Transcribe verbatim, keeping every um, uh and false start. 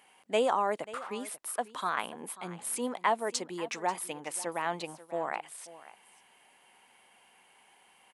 They are the priests of pines and seem ever to be addressing the surrounding forest.